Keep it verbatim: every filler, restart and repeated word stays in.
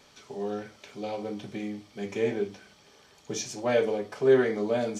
or to allow them to be negated, which is a way of like clearing the lens